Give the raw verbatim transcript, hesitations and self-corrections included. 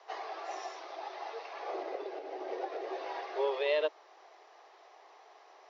Vou ver